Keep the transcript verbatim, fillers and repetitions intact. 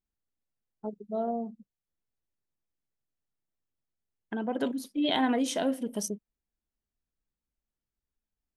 الله. انا برضو بصي، انا ماليش قوي في الفساتين.